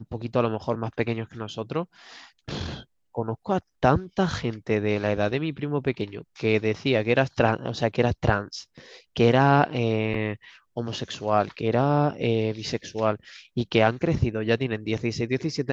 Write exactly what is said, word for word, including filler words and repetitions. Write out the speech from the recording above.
un poquito a lo mejor más pequeños que nosotros. Conozco a tanta gente de la edad de mi primo pequeño que decía que era trans, o sea, que era trans, que era eh, homosexual, que era eh, bisexual y que han crecido, ya tienen dieciséis, diecisiete